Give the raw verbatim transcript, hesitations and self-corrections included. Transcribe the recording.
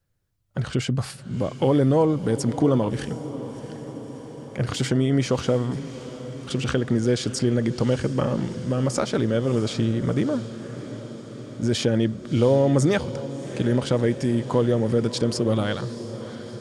אני חושב שב-all in all בעצם כולם מרוויחים. אני חושב שמי מישהו עכשיו, אני חושב שחלק מזה שצליל נגיד תומכת במסע שלי, מעבר לזה שהיא מדהימה, זה שאני לא מזניח אותה. כאילו אם עכשיו הייתי כל יום עובד עד שתים עשרה בלילה,